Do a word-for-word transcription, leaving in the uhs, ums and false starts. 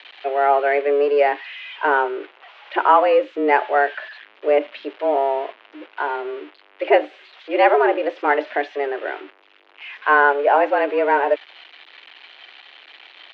the world or even media, um, to always network with people, um, because you never want to be the smartest person in the room. Um, you always want to be around other